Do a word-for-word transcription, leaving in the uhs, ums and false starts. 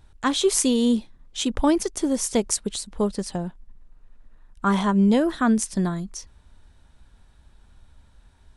As you see, she pointed to the sticks which supported her. I have no hands tonight.